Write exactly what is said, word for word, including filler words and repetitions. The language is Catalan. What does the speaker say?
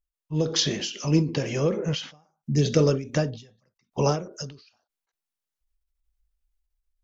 L'accés a l'interior es fa des de l'habitatge particular adossat.